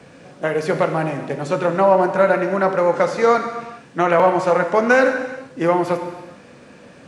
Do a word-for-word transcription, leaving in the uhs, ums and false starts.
La agresión permanente. Nosotros no vamos a entrar a ninguna provocación, no la vamos a responder y vamos a